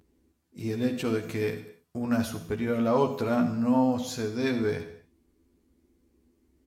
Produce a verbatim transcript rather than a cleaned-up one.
y el hecho de que una es superior a la otra no se debe